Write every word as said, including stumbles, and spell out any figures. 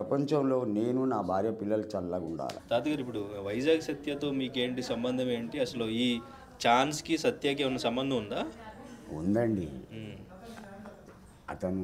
ప్రపంచంలో నేను నా భార్య పిల్లలు చల్లగా ఉండాలి. తాతగారు ఇప్పుడు వైజాగ్ సత్యతో మీకేంటి సంబంధం ఏంటి? అసలు ఈ ఛాన్స్కి సత్యకి ఏమైనా సంబంధం ఉందా? ఉందండి. అతను